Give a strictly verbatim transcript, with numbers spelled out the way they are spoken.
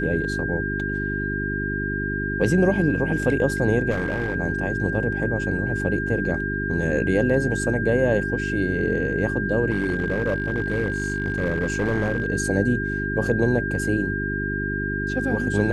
في اي اصابات. وعايزين نروح نروح الفريق اصلا يرجع من الاول. انت عايز مدرب حلو عشان نروح الفريق ترجع. ريال لازم السنه الجايه يخش ياخد دوري ودوري ابطال وكاس. انت برشلونه النهارده السنه دي واخد منك كاسين، شايف واخد منك